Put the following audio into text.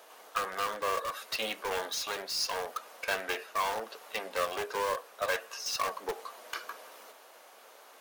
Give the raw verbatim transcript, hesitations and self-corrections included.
A number of T-Bone Slim's songs can be found in the Little Red Songbook.